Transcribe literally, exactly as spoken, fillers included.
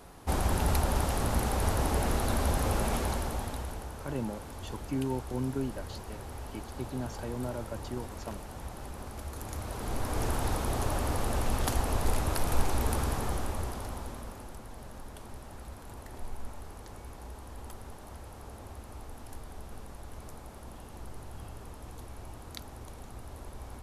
彼も初球を本塁打して劇的なサヨナラ勝ちを収めた。